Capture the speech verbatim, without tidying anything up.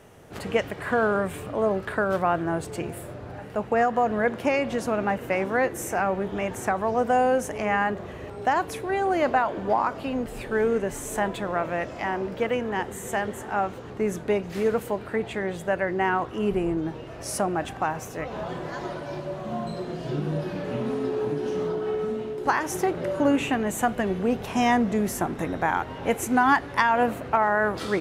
to get the curve, a little curve on those teeth. The whalebone rib cage is one of my favorites. Uh, we've made several of those, and that's really about walking through the center of it and getting that sense of these big, beautiful creatures that are now eating so much plastic. Plastic pollution is something we can do something about. It's not out of our reach.